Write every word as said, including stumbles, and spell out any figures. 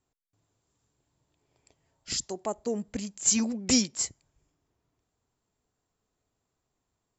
что потом прийти убить